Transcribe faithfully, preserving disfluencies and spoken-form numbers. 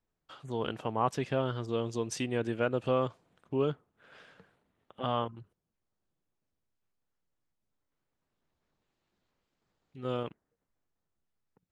so Informatiker, also so ein Senior Developer, cool. Ähm, ne,